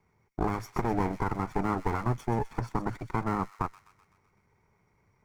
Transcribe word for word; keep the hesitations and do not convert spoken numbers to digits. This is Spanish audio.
La estrella internacional de la noche es la mexicana Pac.